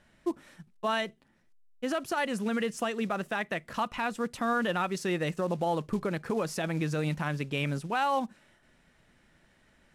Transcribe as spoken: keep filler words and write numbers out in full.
but his upside is limited slightly by the fact that Kupp has returned, and obviously they throw the ball to Puka Nacua seven gazillion times a game as well.